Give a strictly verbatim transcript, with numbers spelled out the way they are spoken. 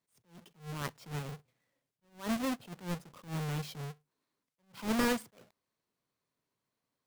speak and write today. The wondering people of the Kulin Nation, and pay my respect